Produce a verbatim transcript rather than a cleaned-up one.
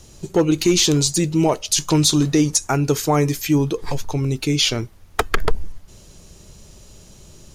The publications did much to consolidate and define the field of communication.